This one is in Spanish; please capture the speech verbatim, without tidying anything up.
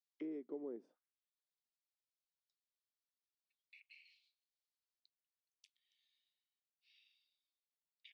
¿Qué? ¿Cómo es?